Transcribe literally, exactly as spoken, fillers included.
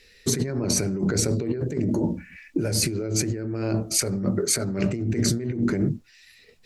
se llama San Lucas Atoyatenco, la ciudad se llama San, San Martín Texmelucan,